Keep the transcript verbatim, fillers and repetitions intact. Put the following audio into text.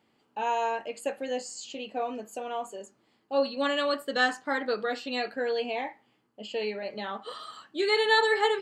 Uh, except for this shitty comb that's someone else's. Oh, you want to know what's the best part about brushing out curly hair? I'll show you right now. You get another head of